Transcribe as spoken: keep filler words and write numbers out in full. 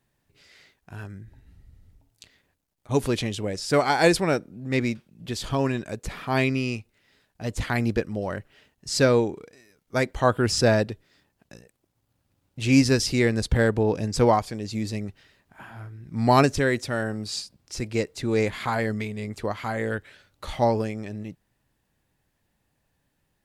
um, hopefully change the ways. So I, I just want to maybe just hone in a tiny, a tiny bit more. So like Parker said, Jesus here in this parable and so often is using um, monetary terms to get to a higher meaning, to a higher calling. And